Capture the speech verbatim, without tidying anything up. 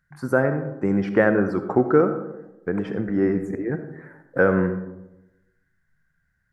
zu sein, den ich gerne so gucke, wenn ich N B A sehe. Ähm,